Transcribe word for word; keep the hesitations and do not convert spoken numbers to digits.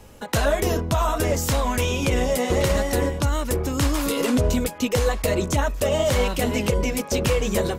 तड़पावे सोहणीए तड़पावे तू फिर मिठी मिठी गल्लां करी जावे कहंदी गड्डी विच गेड़ियां